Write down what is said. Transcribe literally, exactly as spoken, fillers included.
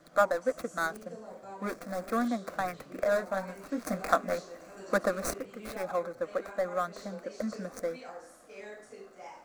brother Richard Marsden worked in a joint and claimed to the Arizona Citizen Company, with the respected shareholders of which they were on terms of intimacy.